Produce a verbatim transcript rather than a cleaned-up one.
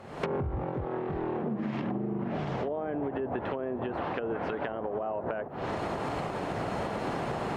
One, we did the twins just because it's a kind of a wow effect.